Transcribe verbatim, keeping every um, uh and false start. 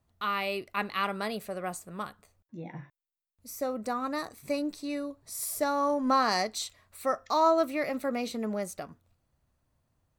I, I'm out of money for the rest of the month. Yeah. So Donna, thank you so much for all of your information and wisdom.